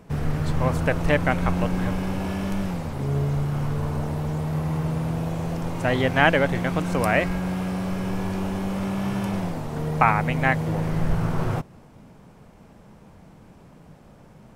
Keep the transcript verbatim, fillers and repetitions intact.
โชว์สเต็ปเทพการขับรถนะครับใจเย็นนะเดี๋ยวก็ถึงนะคนสวยป่าแม่งน่ากลัว